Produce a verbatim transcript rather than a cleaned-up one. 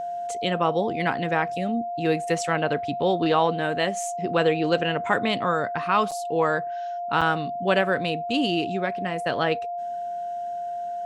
in a bubble. You're not in a vacuum. You exist around other people. We all know this, whether you live in an apartment or a house or um, whatever it may be, you recognize that like